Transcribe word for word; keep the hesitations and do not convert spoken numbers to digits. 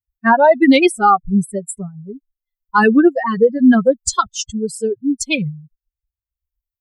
Had I been Aesop, he said slyly, I would have added another touch to a certain tale.